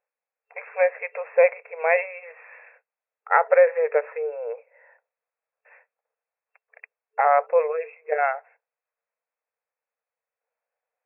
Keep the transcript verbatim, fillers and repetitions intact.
influência que tu segue que mais apresenta, assim, a apologia?